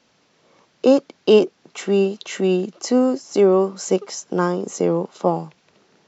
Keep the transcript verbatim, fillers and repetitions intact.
eight eight three three two Zero six nine Zero four